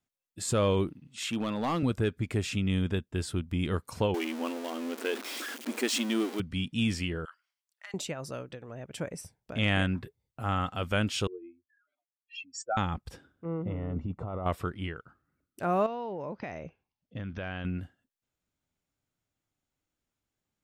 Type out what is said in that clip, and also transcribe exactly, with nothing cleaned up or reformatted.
so she went along with it because she knew that this would be, or Chloe went along with it because she knew it would be easier. And she also didn't really have a choice. But and uh, eventually she stopped mm-hmm. and he cut off her ear. Oh, okay. And then